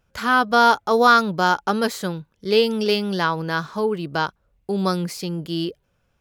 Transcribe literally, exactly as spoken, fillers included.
ꯊꯥꯕ ꯑꯋꯥꯡꯕ ꯑꯃꯁꯨꯡ ꯂꯦꯡ ꯂꯦꯡ ꯂꯥꯎꯅ ꯍꯧꯔꯤꯕ ꯎꯃꯪꯁꯤꯡꯒꯤ